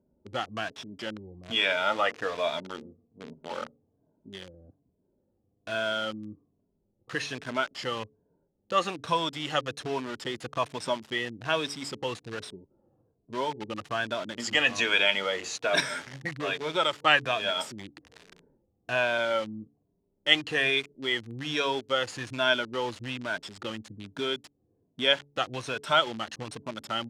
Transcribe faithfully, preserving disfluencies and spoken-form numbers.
that match in general, man. Yeah, I like her a lot. I'm rooting, rooting for her. Yeah. Um, Christian Camacho. Doesn't Cody have a torn rotator cuff or something? How is he supposed to wrestle? Bro, we're going to find out next He's week. He's going to do it anyway. He's stubborn. like, we're going to find out yeah. next week. Um, N K with Rio versus Nyla Rose rematch is going to be good. Yeah, that was a title match once upon a time.